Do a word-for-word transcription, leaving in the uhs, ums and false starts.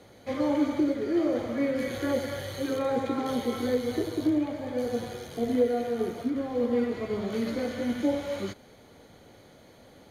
En dan is het natuurlijk heel erg meer gesteld in de laatste maand gekregen. Wat ik de doel af gaan hebben om hier dan de finale winnaar van de Nederlandse pot.